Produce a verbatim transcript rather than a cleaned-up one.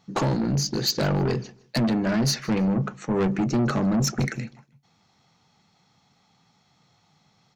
Comments to start with, and a nice framework for repeating comments quickly.